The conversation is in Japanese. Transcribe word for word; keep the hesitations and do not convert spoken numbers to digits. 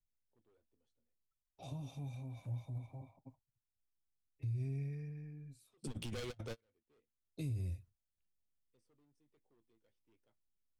ことをやってましたね。はあはあはあはあはあ。ええ、そ一つの議題が与えられて、ええ、でそれについて肯定か否定か。